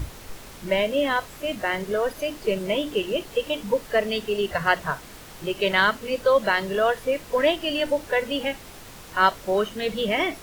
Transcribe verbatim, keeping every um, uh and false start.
मैंने आपसे बैंगलोर से चेन्नई के लिए टिकट बुक करने के लिए कहा था, लेकिन आपने तो बैंगलोर से पुणे के लिए बुक कर दी है। आप होश में भी हैं?